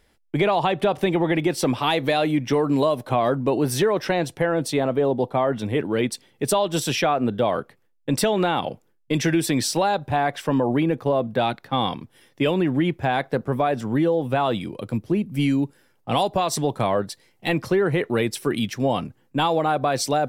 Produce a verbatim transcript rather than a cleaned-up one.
We get all hyped up thinking we're going to get some high-value Jordan Love card, but with zero transparency on available cards and hit rates, it's all just a shot in the dark. Until now, introducing Slab Packs from arena club dot com, the only repack that provides real value, a complete view on all possible cards, and clear hit rates for each one. Now when I buy Slab